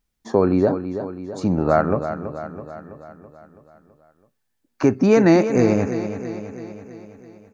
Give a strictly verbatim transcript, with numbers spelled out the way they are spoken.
sólida, sin dudarlo, que tiene eh,